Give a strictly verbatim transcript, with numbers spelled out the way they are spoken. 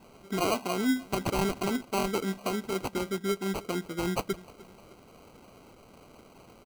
Mahan hat seine Anfrage im Kontext der Regierungskonferenz